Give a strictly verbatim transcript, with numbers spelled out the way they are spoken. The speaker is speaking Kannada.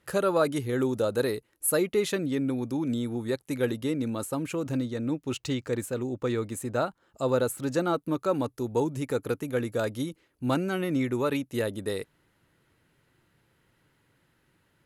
ನಿಖರವಾಗಿ ಹೇಳುವುದಾದರೆ, ಸೈಟೇಶನ್ ಎನ್ನುವುದು ನೀವು ವ್ಯಕ್ತಿಗಳಿಗೆ ನಿಮ್ಮ ಸಂಶೋಧನೆಯನ್ನು ಪುಷ್ಟೀಕರಿಸಲು ಉಪಯೋಗಿಸಿದ ಅವರ ಸೃಜನಾತ್ಮಕ ಮತ್ತು ಬೌದ್ಧಿಕ ಕೃತಿಗಳಿಗಾಗಿ ಮನ್ನಣೆ ನೀಡುವ ರೀತಿಯಾಗಿದೆ.